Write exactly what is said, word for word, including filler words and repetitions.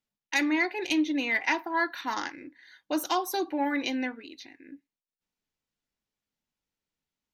American engineer F R Kahn was also born in the region.